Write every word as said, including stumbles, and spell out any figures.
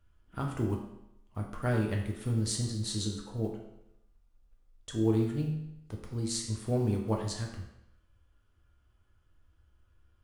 Afterward, I pray and confirm the sentences of the court. Toward evening, the police inform me of what has happened.